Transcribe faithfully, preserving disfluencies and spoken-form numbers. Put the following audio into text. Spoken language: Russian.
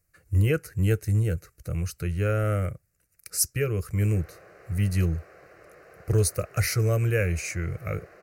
Нет, нет и нет, потому что я с первых минут видел просто ошеломляющую